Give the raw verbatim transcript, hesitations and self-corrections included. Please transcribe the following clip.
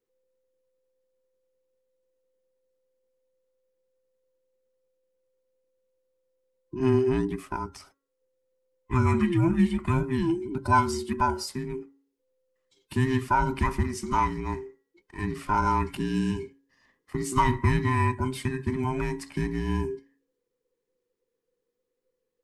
Uhum, de fato. Eu lembro de um vídeo que eu vi do Cláudio de Barros Filho, que ele fala que a felicidade, né? Ele fala que felicidade pra ele é quando chega aquele momento que ele